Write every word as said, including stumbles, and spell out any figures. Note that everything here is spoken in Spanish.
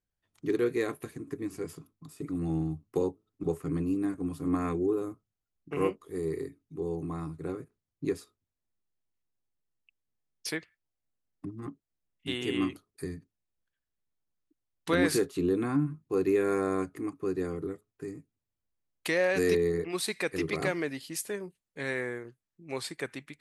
Yo creo que harta gente piensa eso, así como pop, voz femenina, como se llama aguda, Ujú. rock, eh, voz más grave, y eso. Sí. Ajá. ¿Y qué más? Y Eh, de música pues, chilena, podría, ¿qué más podría hablarte? ¿qué tip- De música el típica rap. me dijiste? Eh, música típica.